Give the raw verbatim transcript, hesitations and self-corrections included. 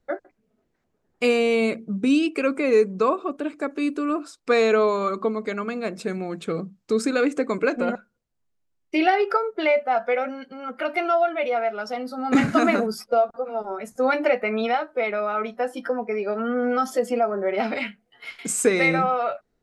Eh, vi creo que dos o tres capítulos, pero como que no me enganché mucho. ¿Tú sí la viste No, completa? sí la vi completa, pero n- n- creo que no volvería a verla. O sea, en su momento me gustó, como estuvo entretenida, pero ahorita sí como que digo, "Mm, no sé si la volvería a ver". Pero, Sí.